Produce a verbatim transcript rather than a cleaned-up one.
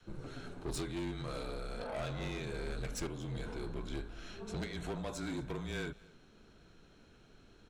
podsadím ani nechci rozumět, jo, protože sami informace pro mě